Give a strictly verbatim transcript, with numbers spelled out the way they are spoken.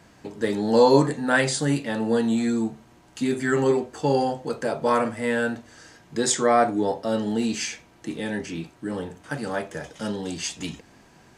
they load nicely, and when you give your little pull with that bottom hand, this rod will unleash the energy. Really, how do you like that? Unleash the